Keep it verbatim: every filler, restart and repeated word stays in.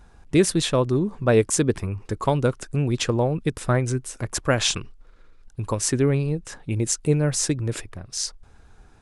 This we shall do by exhibiting the conduct in which alone it finds its expression, and considering it in its inner significance.